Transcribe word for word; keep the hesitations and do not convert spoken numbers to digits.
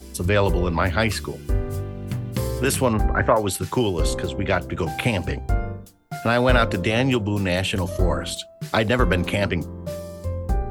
It's available in my high school. This one I thought was the coolest because we got to go camping. And I went out to Daniel Boone National Forest. I'd never been camping